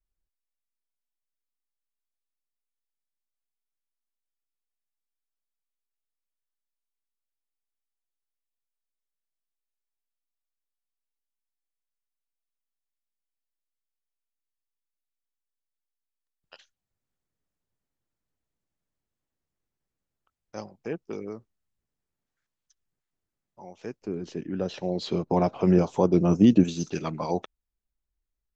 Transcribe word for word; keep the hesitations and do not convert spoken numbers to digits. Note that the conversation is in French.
Ah, En fait, euh, en fait, euh, j'ai eu la chance euh, pour la première fois de ma vie de visiter la Maroc.